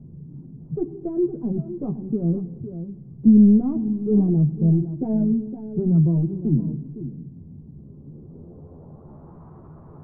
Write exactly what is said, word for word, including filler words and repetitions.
Stand and structures do not in and of themselves bring about peace.